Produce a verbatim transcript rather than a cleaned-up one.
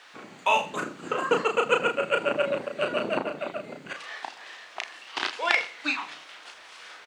Oh! Uy! Uy!